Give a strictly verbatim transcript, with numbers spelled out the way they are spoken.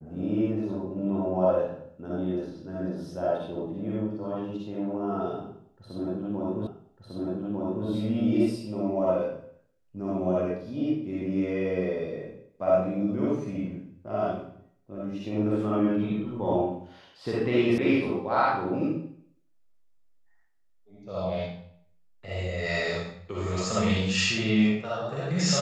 deles, uma hora na minha, na minha necessidade que eu vivo, então a gente tem uma relacionamento muito bom. Relacionamento muito bom. Inclusive, esse que não mora, não mora aqui, ele é padrinho do meu filho, sabe? Então a gente tem um relacionamento muito bom. Você tem três ou quatro? Um? Então, é, eu justamente estava até pensando